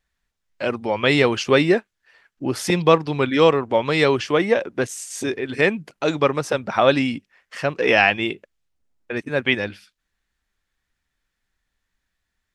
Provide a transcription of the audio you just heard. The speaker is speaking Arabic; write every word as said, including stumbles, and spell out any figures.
أربعمية وشويه، والصين برضو مليار أربعمية وشويه، بس الهند اكبر مثلا بحوالي خم... يعني ثلاثين أربعين الف.